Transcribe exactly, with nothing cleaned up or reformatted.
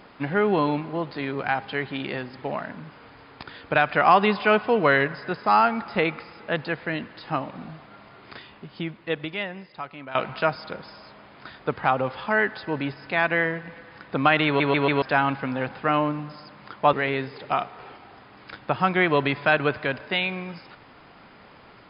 and her womb will do after he is born. But after all these joyful words, the song takes a different tone. He, it begins talking about justice. The proud of heart will be scattered, the mighty will be down from their thrones, while raised up. The hungry will be fed with good things,